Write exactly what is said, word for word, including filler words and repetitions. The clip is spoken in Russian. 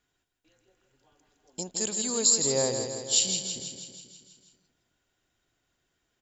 интервью о сериале чики